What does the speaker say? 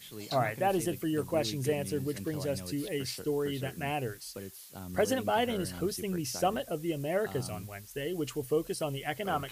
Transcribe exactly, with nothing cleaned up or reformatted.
All right, that is it for your questions answered, which brings us to a story that matters. President Biden is hosting the Summit of the Americas on Wednesday, which will focus on the economic